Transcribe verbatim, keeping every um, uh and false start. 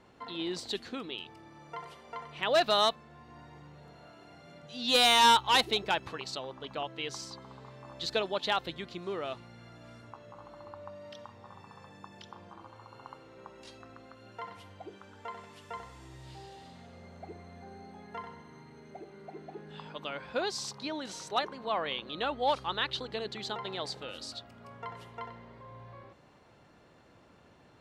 is Takumi. However, yeah, I think I pretty solidly got this. Just gotta watch out for Yukimura. Although her skill is slightly worrying. You know what? I'm actually gonna do something else first.